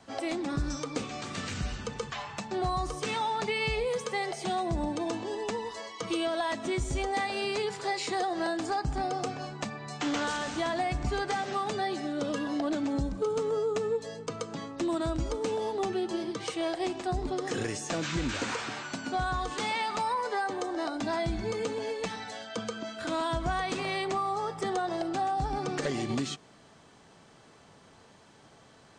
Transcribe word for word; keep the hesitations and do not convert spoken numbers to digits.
tes mains, mention distinction, yo la tisinga y fraîcheur nanzoto, ma dialecte d'amour na yo, mon amour, mon amour, mon bébé, chéri tendre. Christian Bienda. Forgeron d'amour nangaï, travailler mon témananga. Kaye Mich.